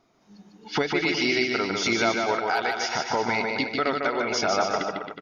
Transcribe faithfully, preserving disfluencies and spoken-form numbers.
Fue dirigida y producida por Alex Jácome y protagonizada por